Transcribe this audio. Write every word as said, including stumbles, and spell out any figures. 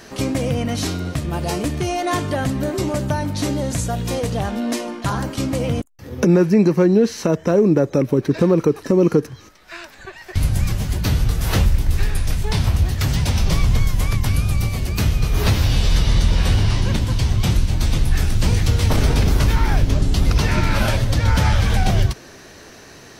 ኪሜነሽ ማዳኒቴን አዳምም ሞታንችን ሳልከዳም ሐኪሜ እነዚህን ግፈኞች ሳታዩ እንዳታልፏቸው ተመልከቱ ተመልከቱ